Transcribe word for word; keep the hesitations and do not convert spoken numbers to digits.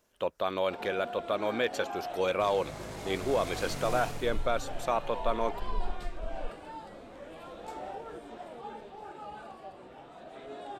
Tota noin, kellä tota noin metsästyskoira on, niin huomisesta lähtien pääs, saa tota noin